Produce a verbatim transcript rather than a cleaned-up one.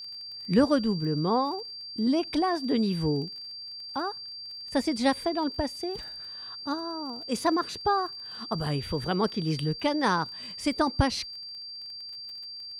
Le redoublement, les classes de niveau. Ah, ça s'est déjà fait dans le passé ? Ah, et ça marche pas ? Ah bah, il faut vraiment qu'ils lisent Le Canard. C'est en page